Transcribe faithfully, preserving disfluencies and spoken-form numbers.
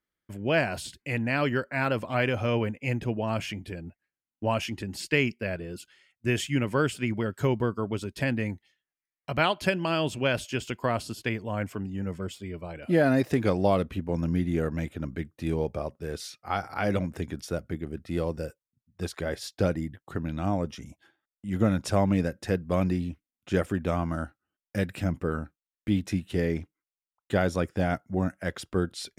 west, and now you're out of Idaho and into Washington, Washington State, that is. This university where Kohberger was attending, about ten miles west, just across the state line from the University of Idaho. Yeah, and I think a lot of people in the media are making a big deal about this. I, I don't think it's that big of a deal that this guy studied criminology. You're going to tell me that Ted Bundy, Jeffrey Dahmer, Ed Kemper, B T K, guys like that weren't experts